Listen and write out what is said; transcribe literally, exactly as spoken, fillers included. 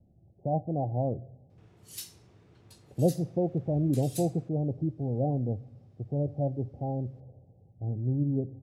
Soften our hearts. Let's just focus on you. Don't focus on the people around us. Just let's have this time of immediate